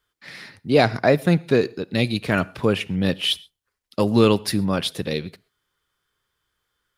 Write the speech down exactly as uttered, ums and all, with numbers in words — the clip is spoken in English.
Yeah, I think that, that Nagy kind of pushed Mitch a little too much today.